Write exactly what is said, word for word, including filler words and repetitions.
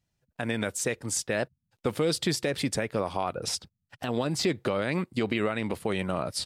and then that second step, the first two steps you take are the hardest. And once you're going, you'll be running before you know it.